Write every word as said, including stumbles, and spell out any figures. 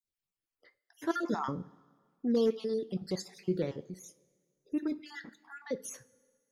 For long, maybe in just a few days, he would be out of province.